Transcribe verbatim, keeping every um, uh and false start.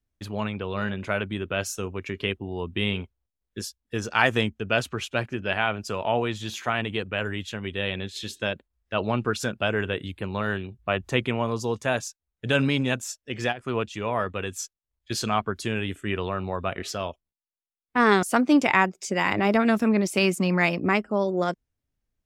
wanting to learn and try to be the best of what you're capable of being is, is I think the best perspective to have. And so always just trying to get better each and every day. And it's just that, that one percent better that you can learn by taking one of those little tests. It doesn't mean that's exactly what you are, but it's just an opportunity for you to learn more about yourself. Um, something to add to that, and I don't know if I'm going to say his name right, Michael Love.